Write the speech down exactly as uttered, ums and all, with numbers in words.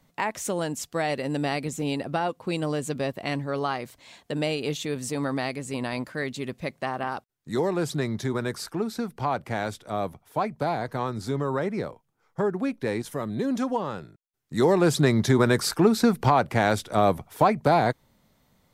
excellent spread in the magazine about Queen Elizabeth and her life. The May issue of Zoomer magazine. I encourage you to pick that up. You're listening to an exclusive podcast of Fight Back on Zoomer Radio. Heard weekdays from noon to one. You're listening to an exclusive podcast of Fight Back.